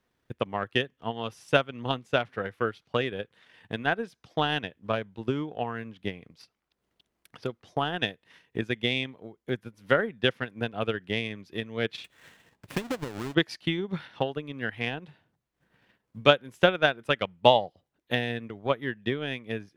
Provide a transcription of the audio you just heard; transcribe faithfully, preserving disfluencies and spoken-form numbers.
hit the market almost seven months after I first played it, and that is Planet by Blue Orange Games. So Planet is a game that's very different than other games, in which, think of a Rubik's Cube holding in your hand, but instead of that, it's like a ball. And what you're doing is